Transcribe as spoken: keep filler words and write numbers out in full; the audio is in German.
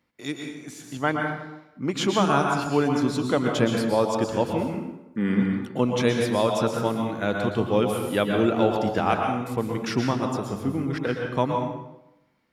Ich meine, Mick Schumacher hat sich wohl in Suzuka mit James Vowles getroffen. Mhm. Und James Vowles hat von äh, Toto Wolff ja wohl auch die Daten von Mick Schumacher zur Verfügung gestellt bekommen.